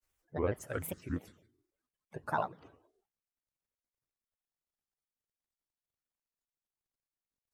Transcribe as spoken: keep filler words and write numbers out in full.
let's execute the command.